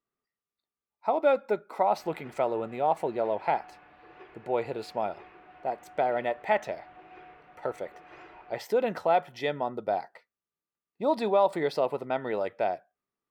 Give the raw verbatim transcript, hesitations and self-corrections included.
How about the cross-looking fellow in the awful yellow hat? The boy hid a smile. That's Baronet Petter. Perfect. I stood and clapped Jim on the back. You'll do well for yourself with a memory like that.